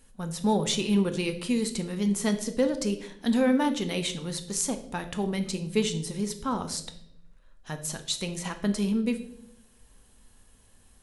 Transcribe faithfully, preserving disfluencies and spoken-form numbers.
Once more she inwardly accused him of insensibility, and her imagination was beset by tormenting visions of his past. Had such things happened to him before?